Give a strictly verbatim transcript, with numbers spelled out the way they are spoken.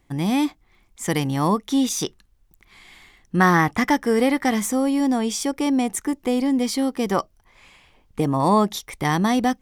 ね。それに大きいし。まあ高く売れるからそういうのを一生懸命作っているんでしょうけど、でも大きくて甘いばっ